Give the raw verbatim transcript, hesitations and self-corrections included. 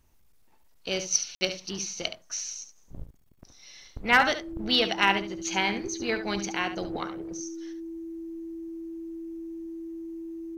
is fifty-six. Now that we have added the tens, we are going to add the ones.